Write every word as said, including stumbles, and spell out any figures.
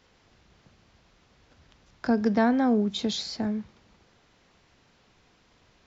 когда научишься